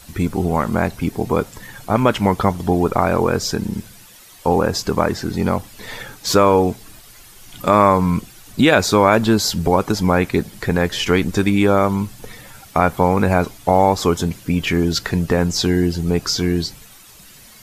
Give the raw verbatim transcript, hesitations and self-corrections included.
people who aren't Mac people, but I'm much more comfortable with iOS and O S devices, you know. So um yeah, so I just bought this mic. It connects straight into the um iPhone. It has all sorts of features, condensers, mixers,